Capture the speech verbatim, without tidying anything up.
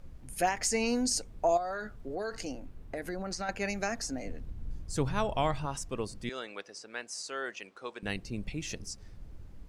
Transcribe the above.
Vaccines are working. Everyone's not getting vaccinated. So how are hospitals dealing with this immense surge in COVID nineteen patients?